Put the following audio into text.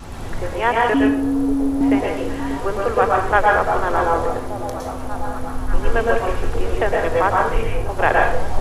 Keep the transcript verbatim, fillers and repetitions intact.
Iată, vântul va păsa până la urmă. Minime vor fi cuprinse între patru și cinci grade.